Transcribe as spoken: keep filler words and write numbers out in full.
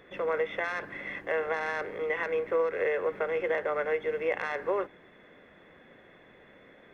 شمال شرق و همینطور استان‌هایی که در دامنه‌های جنوبی البرز